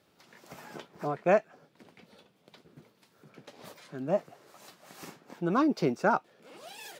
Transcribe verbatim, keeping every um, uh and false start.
like that, and that, and the main tent's up.